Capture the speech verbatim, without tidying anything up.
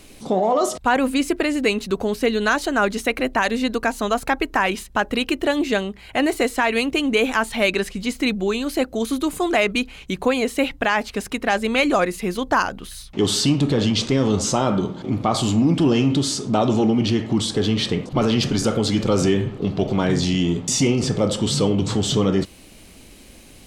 escolas. Para o vice-presidente do Conselho Nacional de Secretários de Educação das Capitais, Patrick Tranjan, é necessário entender as regras que distribuem os recursos do Fundeb e conhecer práticas que trazem melhores resultados. Eu sinto que a gente tem avançado em passos muito lentos, dado o volume de recursos que a gente tem. Mas a gente precisa conseguir trazer um pouco mais de ciência para a discussão do que funciona dentro